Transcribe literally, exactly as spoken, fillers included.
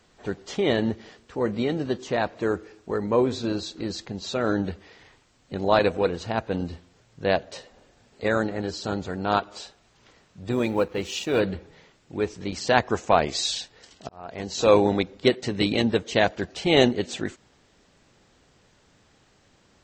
Chapter ten, toward the end of the chapter, where Moses is concerned, in light of what has happened, that Aaron and his sons are not doing what they should with the sacrifice. Uh, and so when we get to the end of chapter ten, it's referred